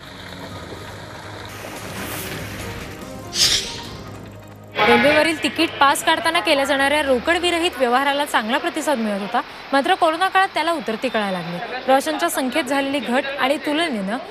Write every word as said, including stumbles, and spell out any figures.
रेल्वेवरील ticket पास काढताना केल्या जाणाऱ्या रोकड विरहित व्यवहाराला चांगला प्रतिसाद मिळत होता, मात्र कोरोना काळात त्याला उतरती कळायला लागली। प्रवाशांच्या संख्येत झालेली घट आणि तुलनेनं